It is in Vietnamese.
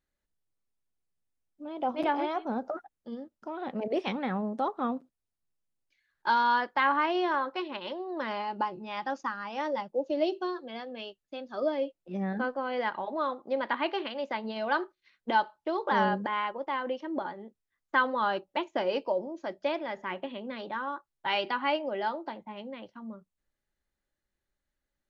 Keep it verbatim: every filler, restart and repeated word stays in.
Máy đo Máy huyết đo huyết áp hả? Có ừm. có mày biết hãng nào tốt hông? Ờ, tao thấy, ơ, cái hãng mà bà nhà tao xài á là của Philips á, mày lên mày xem thử đi, Vậy hả? coi coi là ổn hông. Nhưng mà tao thấy cái hãng này xài nhiều lắm. Đợt trước là Ừ. bà của tao đi khám bệnh, xong rồi bác sĩ cũng suggest là xài cái hãng này đó, tại tao thấy người lớn toàn xài hãng này không à.